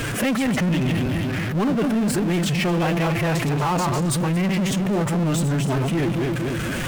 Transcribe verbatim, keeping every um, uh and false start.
Thanks for tuning in. One of the things that makes a show like Outcasting possible is financial support from listeners like you.